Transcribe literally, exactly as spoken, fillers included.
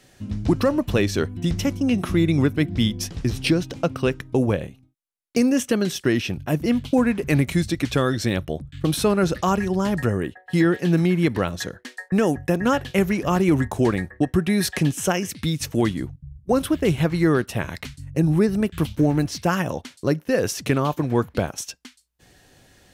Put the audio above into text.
With Drum Replacer, detecting and creating rhythmic beats is just a click away. In this demonstration, I've imported an acoustic guitar example from Sonar's audio library here in the media browser. Note that not every audio recording will produce concise beats for you. Ones with a heavier attack and rhythmic performance style like this can often work best.